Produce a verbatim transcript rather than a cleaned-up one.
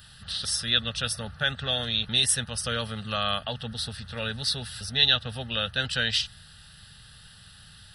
z jednoczesną pętlą i miejscem postojowym dla autobusów i trolejbusów. Zmienia to w ogóle tę część